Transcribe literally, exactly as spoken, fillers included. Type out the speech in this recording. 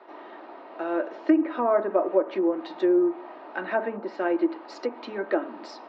Uh, think hard about what you want to do, and having decided, stick to your guns.